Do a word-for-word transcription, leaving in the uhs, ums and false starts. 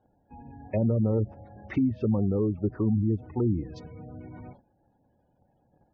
and on earth peace among those with whom he is pleased.